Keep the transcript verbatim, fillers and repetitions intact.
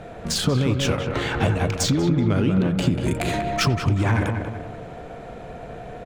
for Nature, eine Aktion, die Marina Kiewig schon vor Jahren